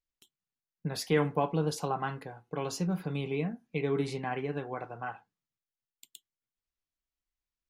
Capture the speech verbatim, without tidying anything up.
Nasqué a un poble de Salamanca, però la seva família era originària de Guardamar.